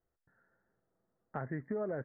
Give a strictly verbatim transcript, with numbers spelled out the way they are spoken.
Asistió a la